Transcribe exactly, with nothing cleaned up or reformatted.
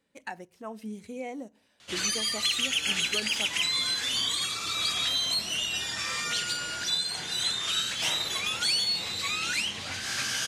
avec l'envie réelle de vous en sortir une bonne fois.